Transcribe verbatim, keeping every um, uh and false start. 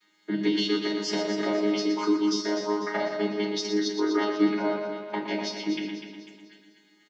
Bishop and seven others, including several cabinet ministers, were rounded up and executed.